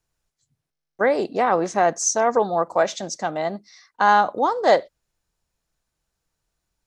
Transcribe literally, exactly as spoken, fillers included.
Great. Yeah, we've had several more questions come in. Uh, one that